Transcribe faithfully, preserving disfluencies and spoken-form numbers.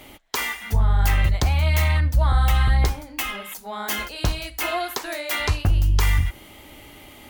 One and one plus one equals three.